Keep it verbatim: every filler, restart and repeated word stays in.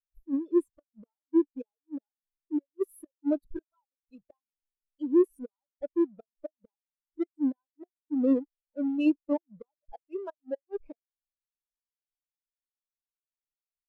ਕਿ ਇਸ ਪਕਵਾਨ ਦੀ ਤਿਆਰੀ ਨੇ ਮੈਨੂੰ ਸੱਚਮੁੱਚ ਪ੍ਰਭਾਵਿਤ ਕੀਤਾ। ਇਹ ਸਵਾਦ ਅਤੇ ਬਣਤਰ ਦਾ ਰਚਨਾਤਮਕ ਸੁਮੇਲ ਉਮੀਦ ਤੋਂ ਵੱਧ ਅਤੇ ਮਨਮੋਹਕ ਹੈ।